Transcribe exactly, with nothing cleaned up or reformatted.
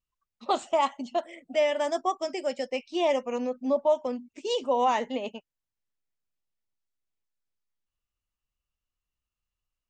O sea, yo de verdad no puedo contigo, yo te quiero, pero no, no puedo contigo, vale.